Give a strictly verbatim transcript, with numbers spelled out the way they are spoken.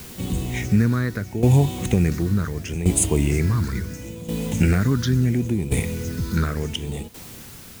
Немає такого, хто не був народжений своєю мамою. Народження людини, народження